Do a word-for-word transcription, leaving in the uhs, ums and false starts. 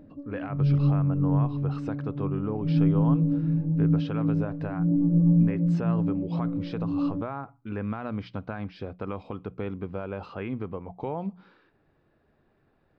לאבא שלך המנוח והחזקת אותו ללא רישיון, ובשלב הזה אתה נעצר ומורחק משטח החווה למעלה משנתיים שאתה לא יכול לטפל בבעלי החיים ובמקום.